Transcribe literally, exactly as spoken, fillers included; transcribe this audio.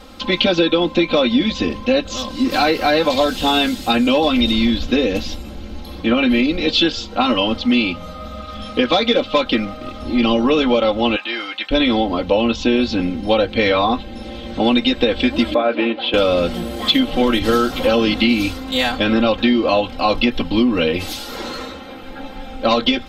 It's because I don't think I'll use it. That's oh. I, I have a hard time. I know I'm going to use this. You know what I mean? It's just, I don't know, it's me. If I get a fucking, you know, really what I want to do, depending on what my bonus is and what I pay off, I want to get that fifty-five inch uh, two forty hertz L E D. Yeah. And then I'll do, I'll, I'll get the Blu-ray. I'll get